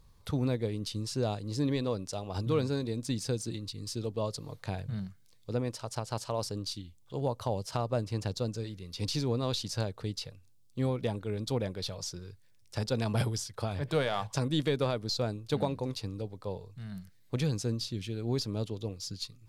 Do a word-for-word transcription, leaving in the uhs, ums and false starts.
吐那个引擎室啊，引擎室里面都很脏嘛，很多人甚至连自己车子引擎室都不知道怎么开。嗯，我在那边擦擦擦擦到生气，说哇靠，我擦了半天才赚这一点钱，其实我那时候洗车还亏钱，因为我两个人做两个小时才赚两百五十块。对啊，场地费都还不算，就光工钱都不够。嗯，我就很生气，我觉得我为什么要做这种事情？